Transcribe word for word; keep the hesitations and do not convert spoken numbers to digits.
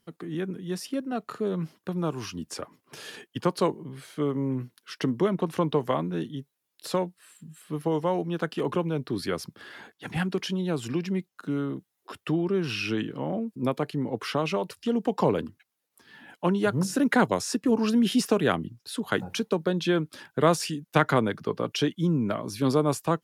Tak, jed jest jednak, em, pewna różnica. I to, co w m, z czym byłem konfrontowany i co w wywoływało u mnie taki ogromny entuzjazm. Ja miałem do czynienia z ludźmi, k którzy żyją na takim obszarze od wielu pokoleń. Oni jak Mhm. z rękawa sypią różnymi historiami. Słuchaj, Tak. czy to będzie raz i taka anegdota, czy inna, związana z tak